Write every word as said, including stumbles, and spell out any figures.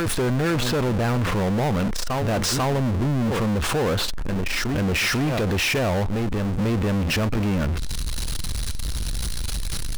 If their nerves settle down for a moment, that solemn boom from the forest and the shriek, and the shriek of the shell made them, made them jump again.